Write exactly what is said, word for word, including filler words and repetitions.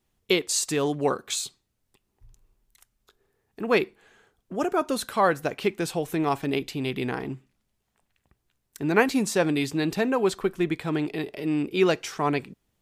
It still works. And wait, what about those cards that kicked this whole thing off in eighteen eighty-nine? In the nineteen seventies, Nintendo was quickly becoming an, an electronic